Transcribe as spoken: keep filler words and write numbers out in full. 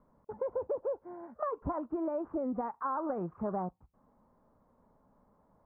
My calculations are always correct.